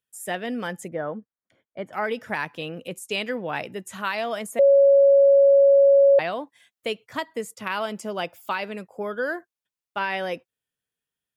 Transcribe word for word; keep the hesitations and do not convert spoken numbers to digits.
seven months ago. It's already cracking. It's standard white. The tile, instead of tile, they cut this tile into like five and a quarter by like